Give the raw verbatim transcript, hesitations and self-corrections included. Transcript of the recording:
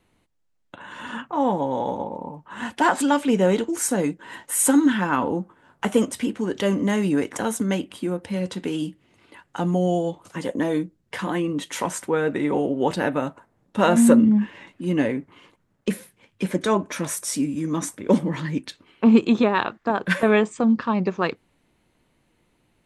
Oh, that's lovely though. It also somehow, I think to people that don't know you, it does make you appear to be a more, I don't know, kind, trustworthy or whatever person. Mm. You know, if if a dog trusts you, you must be all right. Yeah, that there is some kind of like